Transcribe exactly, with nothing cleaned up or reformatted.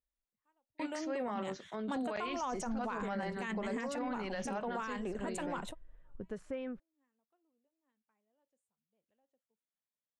พูดเรื่องดวงเนี่ยมันก็ต้องรอจังหวะเหมือนกันนะคะจังหวะจักรวาลหรือถ้าจังหวะ with the same